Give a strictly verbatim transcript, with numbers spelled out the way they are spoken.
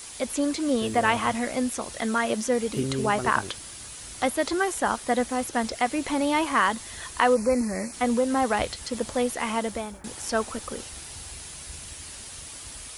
It seemed to me that I had her insult and my absurdity to wipe out. I said to myself that if I spent every penny I had, I would win her and win my right to the place I had abandoned so quickly.